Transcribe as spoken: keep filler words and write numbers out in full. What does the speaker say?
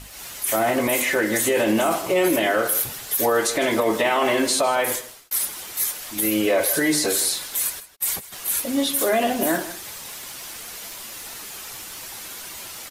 Trying to make sure you get enough in there where it's going to go down inside the uh, creases. And just put it in there.